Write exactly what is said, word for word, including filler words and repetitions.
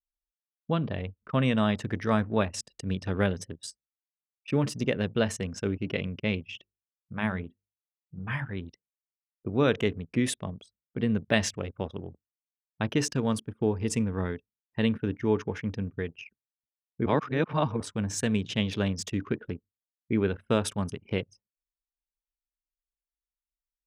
One day, Connie and I took a drive west to meet her relatives. She wanted to get their blessing so we could get engaged. Married. Married. The word gave me goosebumps, but in the best way possible. I kissed her once before hitting the road, heading for the George Washington Bridge. We were real close when a semi changed lanes too quickly. We were the first ones it hit.